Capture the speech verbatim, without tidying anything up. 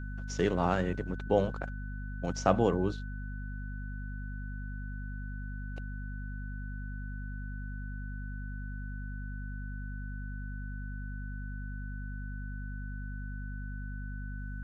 Sei lá, ele é muito bom, cara. Muito saboroso.